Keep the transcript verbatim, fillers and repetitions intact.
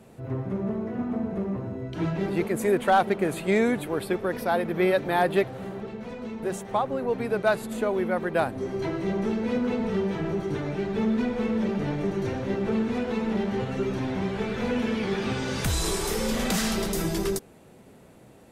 As you can see, the traffic is huge. We're super excited to be at Magic. This probably will be the best show we've ever done.